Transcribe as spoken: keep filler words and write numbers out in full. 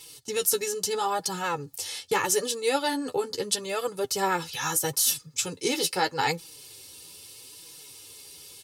die wir zu diesem Thema heute haben. Ja, also Ingenieurin und Ingenieurin wird ja, ja seit schon Ewigkeiten eigentlich